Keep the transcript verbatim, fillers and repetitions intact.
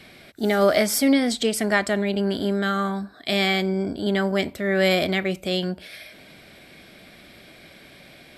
You know, as soon as Jason got done reading the email and, you know, went through it and everything,